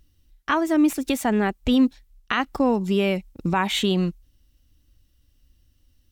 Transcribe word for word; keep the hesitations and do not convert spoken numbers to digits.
Ale zamyslite sa nad tým, ako vie vašim